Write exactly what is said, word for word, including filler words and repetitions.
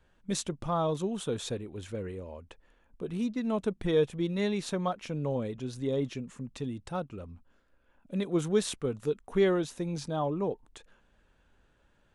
Mister Piles also said it was very odd, but he did not appear to be nearly so much annoyed as the agent from Tillietudlem, and it was whispered that, queer as things now looked,